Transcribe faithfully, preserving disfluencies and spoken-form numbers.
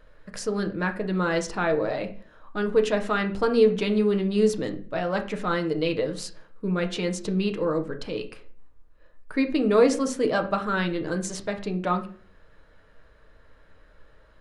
excellent macadamized highway, on which I find plenty of genuine amusement by electrifying the natives, whom I chance to meet or overtake. Creeping noiselessly up behind an unsuspecting donkey